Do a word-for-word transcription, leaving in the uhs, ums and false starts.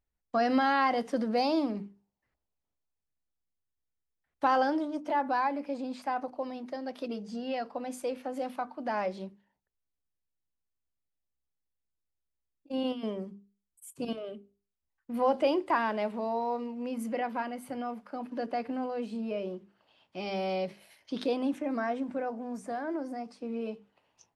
Oi, Mara, tudo bem? Falando de trabalho que a gente estava comentando aquele dia, eu comecei a fazer a faculdade. Sim, sim. Vou tentar, né? Vou me desbravar nesse novo campo da tecnologia aí. É, fiquei na enfermagem por alguns anos, né? Tive